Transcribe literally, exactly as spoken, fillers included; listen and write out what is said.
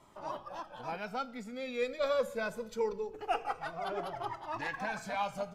राजा साहब किसी ने ये नहीं कहा सियासत छोड़ दो। देखें सियासत